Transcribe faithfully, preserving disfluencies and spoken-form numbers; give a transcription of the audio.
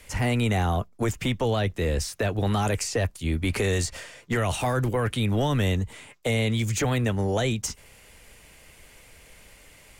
hanging out with people like this that will not accept you because you're a hardworking woman and you've joined them late.